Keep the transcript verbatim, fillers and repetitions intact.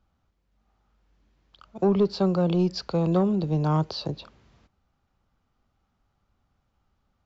улица галицкая дом двенадцать